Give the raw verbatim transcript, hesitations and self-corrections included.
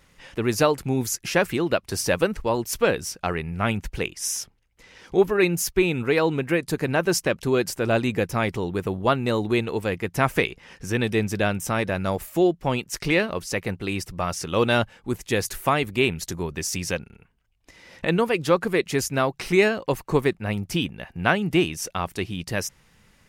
The result moves Sheffield up to seventh, while Spurs are in ninth place. Over in Spain, Real Madrid took another step towards the La Liga title with a one nil win over Getafe. Zinedine Zidane's side are now four points clear of second-placed Barcelona with just five games to go this season. And Novak Djokovic is now clear of covid nineteen, nine days after he tested